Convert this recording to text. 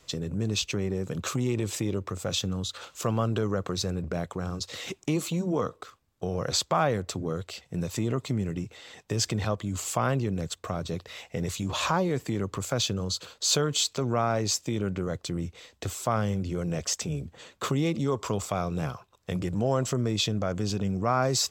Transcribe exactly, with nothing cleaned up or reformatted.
and administrative and creative theater professionals from underrepresented backgrounds. If you work or aspire to work in the theater community, this can help you find your next project. And if you hire theater professionals, search the Rise Theater Directory to find your next team. Create your profile now and get more information by visiting rise